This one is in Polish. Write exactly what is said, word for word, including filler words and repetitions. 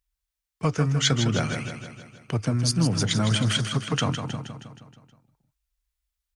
Potem szedł dalej. Potem znów zaczynało się wszystko od początku.